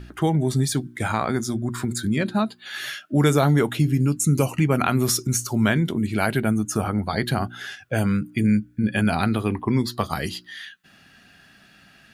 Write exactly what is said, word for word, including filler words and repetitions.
wo es nicht so, so gut funktioniert hat? Oder sagen wir, okay, wir nutzen doch lieber ein anderes Instrument und ich leite dann sozusagen weiter ähm, in, in einen anderen Gründungsbereich.